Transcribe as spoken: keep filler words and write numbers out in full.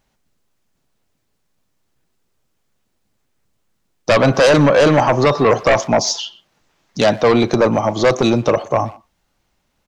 طب انت ايه الم- إيه المحافظات اللي رحتها في مصر؟ يعني انت قول لي كده المحافظات اللي انت رحتها.